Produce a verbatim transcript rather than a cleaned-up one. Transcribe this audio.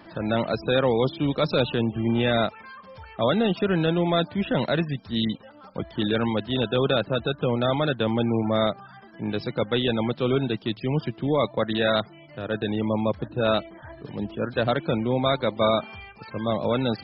sannan a sayar wa wasu ƙasashen duniya. A wannan shirin na noma tushen arziki, wakilar Madina Dauda ta tattauna mana da manoma inda suka bayyana matsalolin da ke ci musu tuwo a ƙwarya tare da neman mafita domin ciyar da harkar noma gaba, musamman a wannan